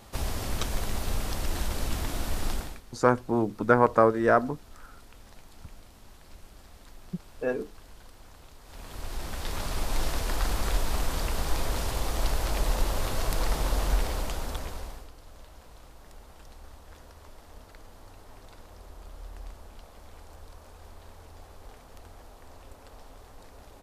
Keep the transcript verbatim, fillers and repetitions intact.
Serve pro, pro derrotar o diabo. Sério?